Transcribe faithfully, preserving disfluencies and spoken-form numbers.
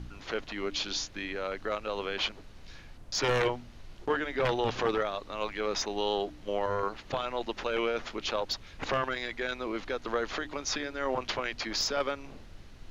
fifty, which is the uh, ground elevation. So we're going to go a little further out. That'll give us a little more final to play with, which helps. Confirming again that we've got the right frequency in there, one twenty-two point seven.